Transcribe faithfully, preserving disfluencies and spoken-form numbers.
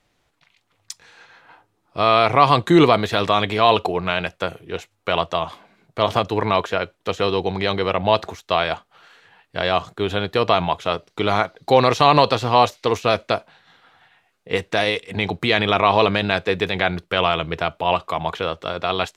rahan kylvämiseltä ainakin alkuun näin, että jos pelataan, pelataan turnauksia, tuossa joutuu kuitenkin jonkin verran matkustaa ja, ja, ja kyllä se nyt jotain maksaa. Kyllähän Conor sanoi tässä haastattelussa, että, että ei, niin kuin pienillä rahoilla mennään, että ei tietenkään nyt pelaajalle mitään palkkaa makseta tai tällaista,